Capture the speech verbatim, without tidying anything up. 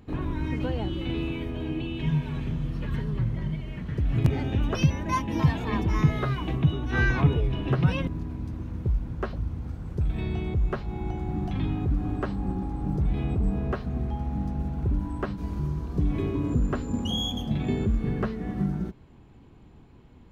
गइहाल्यो